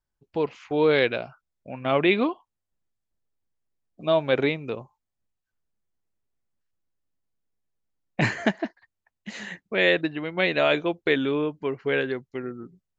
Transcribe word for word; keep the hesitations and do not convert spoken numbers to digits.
Por fuera. ¿Un abrigo? No, me rindo. Bueno, yo me imaginaba algo peludo por fuera, yo, pero